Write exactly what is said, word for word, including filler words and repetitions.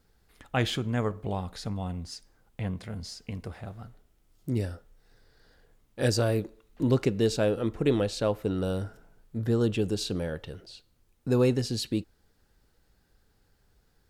I should never block someone's entrance into heaven. Yeah. As I look at this, I, I'm putting myself in the village of the Samaritans. The way this is speaking,